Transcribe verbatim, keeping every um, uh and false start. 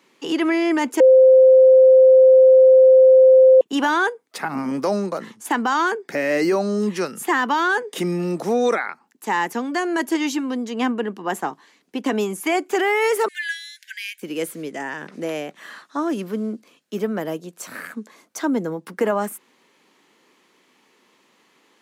이름을 맞춰. 이 번 장동건, 삼 번 배용준, 사 번 김구라. 자, 정답 맞춰주신 분 중에 한 분을 뽑아서 비타민 세트를 선물로 보내드리겠습니다. 네, 어, 이분 이름 말하기 참 처음에 너무 부끄러웠어요.